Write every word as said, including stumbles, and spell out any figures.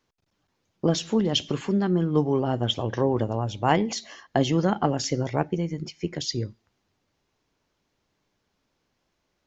Les fulles profundament lobulades del roure de les valls ajuda a la seva ràpida identificació.